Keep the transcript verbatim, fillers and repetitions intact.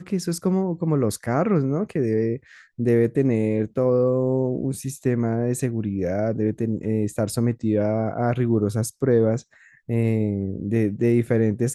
que eso es como, como los carros, ¿no? Que debe, debe tener todo un sistema de seguridad, debe ten- eh, estar sometido a, a rigurosas pruebas eh, de, de diferentes